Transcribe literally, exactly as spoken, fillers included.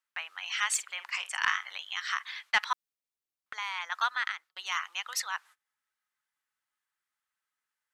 ไปไหมห้าสิบเล่มใครจะอ่านอะไรอย่างเงี้ยค่ะแต่พอแปลแล้วก็มาอ่านตัวอย่างเนี่ยก็รู้สึกว่า